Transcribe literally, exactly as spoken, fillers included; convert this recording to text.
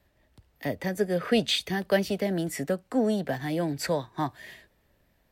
呃，它这个 which 它关系代名词都故意把它用错哈。